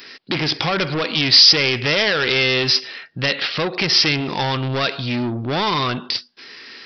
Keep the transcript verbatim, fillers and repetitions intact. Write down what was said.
Because part of what you say there is that focusing on what you want